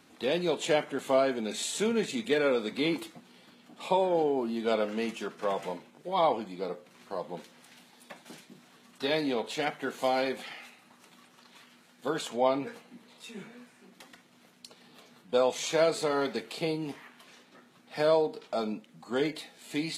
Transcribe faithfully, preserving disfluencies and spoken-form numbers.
Daniel chapter five, and as soon as you get out of the gate, oh, you got a major problem. Wow, have you got a problem. Daniel chapter five, verse one. Belshazzar the king held a great feast